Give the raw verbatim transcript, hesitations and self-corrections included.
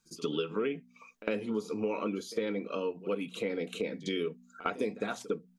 his delivery, and he was more understanding of what he can and can't do. I think that's the